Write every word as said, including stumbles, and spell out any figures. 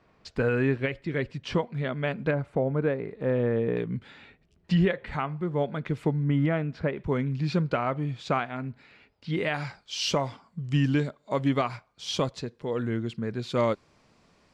stadig rigtig, rigtig tung her mandag formiddag. Øh, de her kampe, hvor man kan få mere end tre point, ligesom Derby-sejren, de er så vilde, og vi var så tæt på at lykkes med det. Så